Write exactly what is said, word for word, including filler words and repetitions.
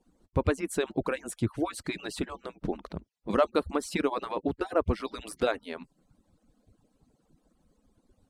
по позициям украинских войск и населенным пунктам. В рамках массированного удара по жилым зданиям